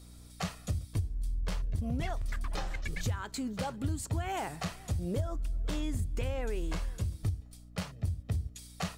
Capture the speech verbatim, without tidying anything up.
Milk, ja to the blue square. Milk is dairy.